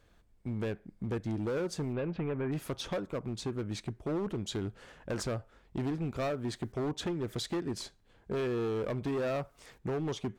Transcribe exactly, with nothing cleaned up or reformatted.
hvad, hvad de er lavet til. En anden ting er, hvad vi fortolker dem til, hvad vi skal bruge dem til. Altså, i hvilken grad vi skal bruge tingene forskelligt. Øh, om det er, nogen måske